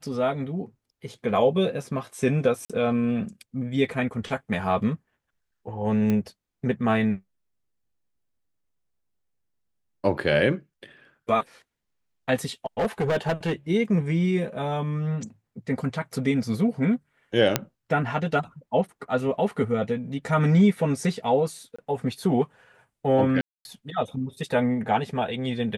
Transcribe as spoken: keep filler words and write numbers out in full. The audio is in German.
zu sagen, du, ich glaube, es macht Sinn, dass ähm, wir keinen Kontakt mehr haben. Und mit meinen, Okay. als ich aufgehört hatte, irgendwie ähm, den Kontakt zu denen zu suchen, Ja. dann hatte das auf, also aufgehört. Die kamen nie von sich aus auf mich zu. Okay. Und ja, so musste ich dann gar nicht mal irgendwie den,